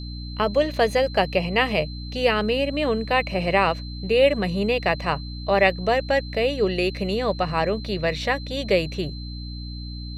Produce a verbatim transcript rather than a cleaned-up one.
अबुल फ़ज़ल का कहना है कि आमेर में उनका ठहराव डेढ़ महीने का था और अकबर पर कई उल्लेखनीय उपहारों की वर्षा की गई थी।